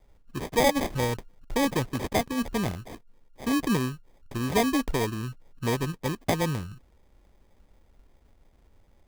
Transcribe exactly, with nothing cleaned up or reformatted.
The storm occurred towards us with threatening cement seemed to me to resemble Pauline more than any other name.